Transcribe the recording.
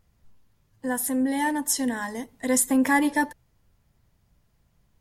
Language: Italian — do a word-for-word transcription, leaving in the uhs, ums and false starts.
L'Assemblea nazionale resta in carica